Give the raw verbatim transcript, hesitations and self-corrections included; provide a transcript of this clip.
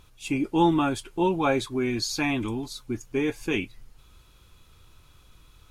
She almost always wears sandals with bare feet.